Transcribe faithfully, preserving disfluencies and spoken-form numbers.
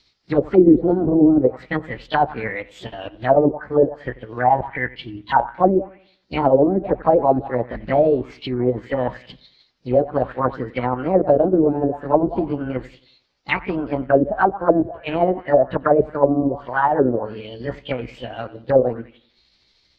You'll see there's not a whole lot of expensive stuff here. It's uh, metal clips at the rafter to top plate, and a larger plate launcher at the base to resist the uplift forces down there, but otherwise the wall seating is acting in both uplift and uh, to brace the walls laterally. In this case, uh, the building